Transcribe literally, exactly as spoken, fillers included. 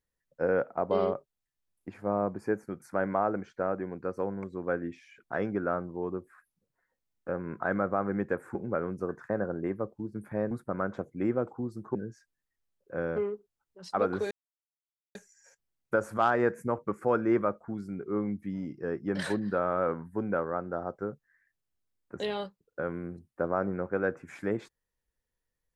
Äh, Mhm. aber ich war bis jetzt nur zweimal im Stadion und das auch nur so, weil ich eingeladen wurde. Ähm, einmal waren wir mit der F U, weil unsere Trainerin Leverkusen-Fan, Fußballmannschaft Leverkusen ist. Äh, Mhm. Das ist aber aber cool. das, das war jetzt noch bevor Leverkusen irgendwie äh, ihren Wunder, Wunderrun da hatte. Das, Ja. ähm, da waren die noch relativ schlecht.